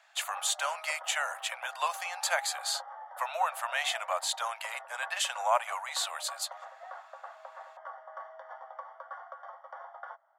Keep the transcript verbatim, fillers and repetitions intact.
It's from Stonegate Church in Midlothian, Texas. For more information about Stonegate and additional audio resources,